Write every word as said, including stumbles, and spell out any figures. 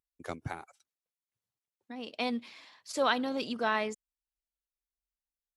income path. Right. And so I know that you guys